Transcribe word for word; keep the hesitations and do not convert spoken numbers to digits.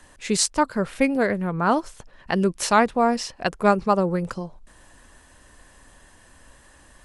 She stuck her finger in her mouth and looked sidewise at Grandmother Winkle.